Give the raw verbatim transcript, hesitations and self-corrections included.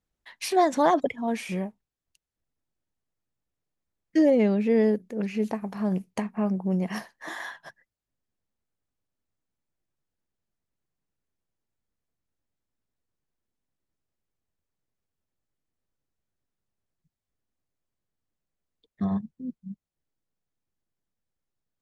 吃饭从来不挑食。对，我是我是大胖大胖姑娘。嗯